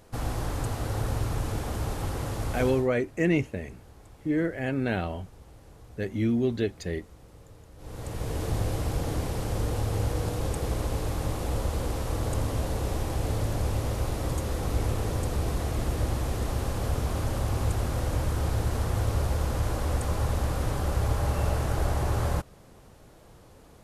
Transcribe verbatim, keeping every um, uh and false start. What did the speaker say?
I will write anything, here and now, that you will dictate.